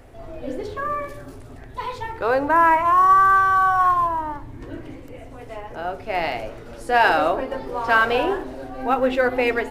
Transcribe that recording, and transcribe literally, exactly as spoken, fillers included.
There's the shark. Hi, shark. Going by. Ah. Okay. So, Tommy, what was your favorite